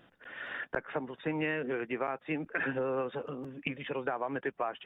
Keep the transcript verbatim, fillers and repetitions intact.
tak samozřejmě diváci, i když rozdáváme ty pláště,